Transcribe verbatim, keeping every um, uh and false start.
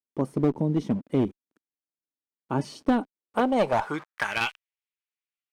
Possible condition A 明日雨が降ったら